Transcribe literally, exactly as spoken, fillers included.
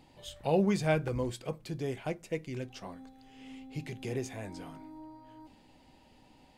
always had the most up-to-date high-tech electronics he could get his hands on.